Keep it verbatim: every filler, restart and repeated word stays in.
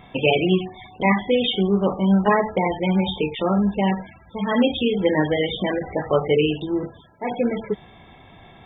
نگریست لحظه شروع و انقدر در ذهنش تکرار میکرد که همه چیز به نظرش نه مثل خاطره دور بلکه مثل